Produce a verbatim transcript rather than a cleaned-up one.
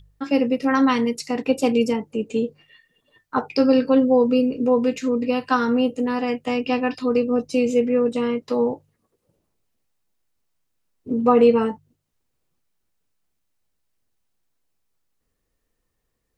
फिर भी थोड़ा मैनेज करके चली जाती थी। अब तो बिल्कुल वो भी वो भी छूट गया। काम ही इतना रहता है कि अगर थोड़ी बहुत चीजें भी हो जाए तो बड़ी बात।